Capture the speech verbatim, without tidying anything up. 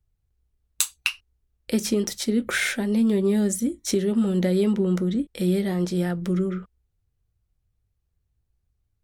Ekintu kirikushushana enyonyozi kiri omunda y'embumburi ey'erangi ya bururu.